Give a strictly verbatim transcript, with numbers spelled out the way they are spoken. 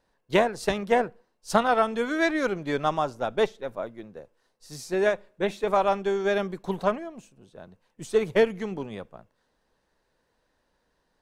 Gel sen gel. Sana randevu veriyorum diyor namazda. Beş defa günde. Siz size beş defa randevu veren bir kul tanıyor musunuz yani? Üstelik her gün bunu yapan.